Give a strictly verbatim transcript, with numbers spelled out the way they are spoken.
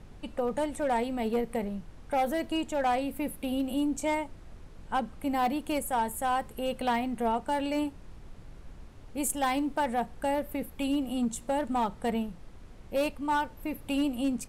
Total चौड़ाई major करें। Trouser की चौड़ाई पंद्रह इंच है। अब किनारी के साथ साथ एक लाइन ड्रॉ कर लें। इस लाइन पर रखकर पंद्रह इंच पर मार्क करें। एक मार्क पंद्रह इंच